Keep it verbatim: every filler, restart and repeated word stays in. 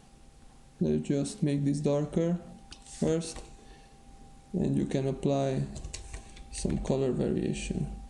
Let's just make this darker first, and you can apply some color variation.